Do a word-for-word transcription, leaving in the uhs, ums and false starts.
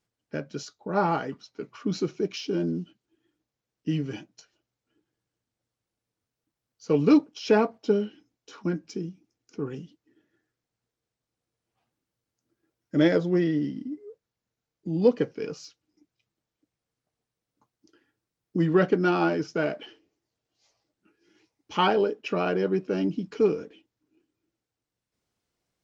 that describes the crucifixion event. So Luke chapter twenty-three. And as we look at this, we recognize that Pilate tried everything he could